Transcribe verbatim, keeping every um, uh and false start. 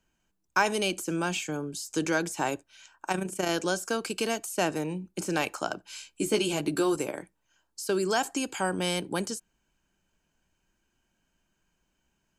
Ivan ate some mushrooms, the drug type. Ivan said, let's go kick it at seven. It's a nightclub. He said he had to go there. So we left the apartment, went to